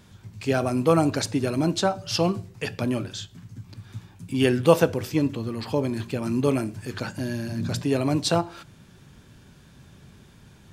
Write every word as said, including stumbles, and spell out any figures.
que abandonan Castilla-La Mancha son españoles. Y el doce por ciento de los jóvenes que abandonan Castilla-La Mancha